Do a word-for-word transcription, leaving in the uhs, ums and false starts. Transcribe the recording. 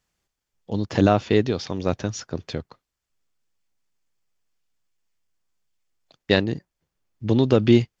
Onu telafi ediyorsam zaten sıkıntı yok. Yani bunu da bir